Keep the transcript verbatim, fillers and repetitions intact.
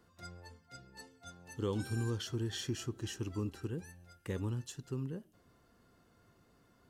রংধনু আসরের শিশু কিশোর বন্ধুরা, কেমন আছো তোমরা?